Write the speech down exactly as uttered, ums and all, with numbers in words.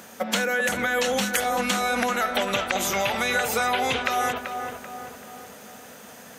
Pero ella me busca una demonia cuando con su amiga se juntan.